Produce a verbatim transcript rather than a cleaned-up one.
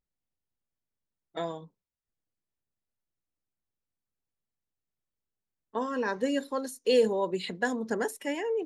اه. اه العادية خالص، ايه هو بيحبها متماسكة يعني